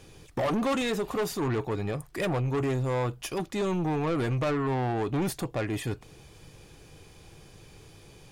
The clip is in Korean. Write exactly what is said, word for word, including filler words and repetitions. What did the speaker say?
먼 거리에서 크로스를 올렸거든요. 꽤 먼 거리에서 쭉 띄운 공을 왼발로 논스톱 발리 슛.